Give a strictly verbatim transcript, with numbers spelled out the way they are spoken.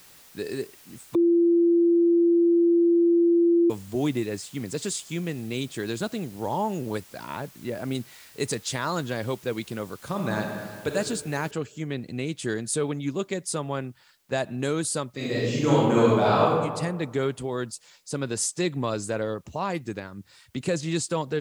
The, the, avoid it as humans. That's just human nature. There's nothing wrong with that. Yeah, I mean, it's a challenge, and I hope that we can overcome that. But that's just natural human nature. And so when you look at someone that knows something that you don't know about, you tend to go towards some of the stigmas that are applied to them because you just don't,